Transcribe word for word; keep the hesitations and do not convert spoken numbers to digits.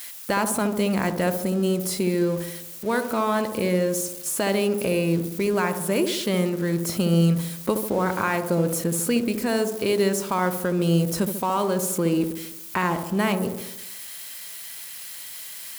That's something I definitely need to work on, is setting a relaxation routine before I go to sleep, because it is hard for me to fall asleep at night.